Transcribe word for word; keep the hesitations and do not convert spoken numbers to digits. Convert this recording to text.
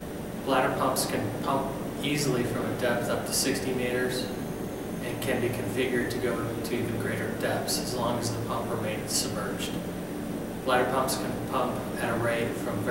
Bladder pumps can pump easily from a depth up to sixty meters and can be configured to go to even greater depths as long as the pump remains submerged. Bladder pumps can pump at a rate from